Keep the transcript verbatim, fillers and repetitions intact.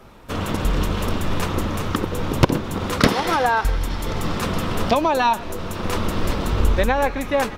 Tómala. Tómala. De nada, Cristian.